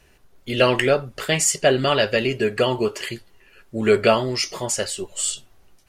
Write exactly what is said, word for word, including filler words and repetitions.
Il englobe principalement la vallée de Gangotri, où le Gange prend sa source.